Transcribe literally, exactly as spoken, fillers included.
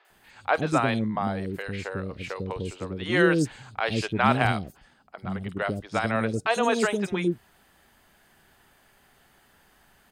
I've designed my fair share of show posters over the years. I should not have. I'm not a good graphic design artist. I know my strengths and weaknesses.